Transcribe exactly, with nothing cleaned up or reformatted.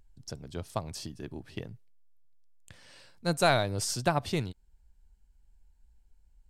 整个就放弃这部片。那再来呢，十大骗你